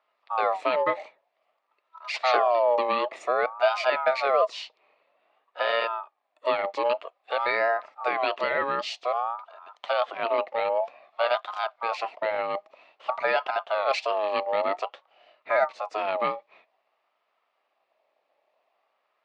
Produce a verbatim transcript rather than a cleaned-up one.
november. Zo, die week voor daar zijn best wel wat. En ja, toen ik er weer drie weken was, dan kreeg ik er ook mee. Maar dat ik het meer zeg maar gebruikelijk rustig hier, maar dat ik herpte te hebben.